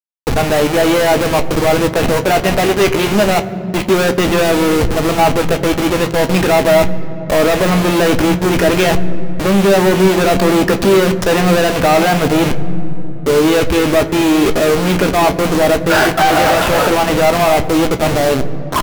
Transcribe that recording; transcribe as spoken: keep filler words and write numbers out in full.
पसंद आएगी। आइए आज हम आपको दोबारा इसका शो कराते हैं। पहले तो एक रीजन था जिसकी वजह से जो है वो मतलब मैं आपको सही तरीके से शॉप नहीं करा पाया, और अब अल्हम्दुलिल्लाह एक रीज पूरी कर गया। दिन जो है वो भी ज़रा थोड़ी कच्ची है, सरें वगैरह निकाल रहा है मजीद। तो ये है कि बाकी उम्मीद करता हूँ आपको दोबारा से शो करवाने जा रहा हूँ और आपको ये पसंद आएगा।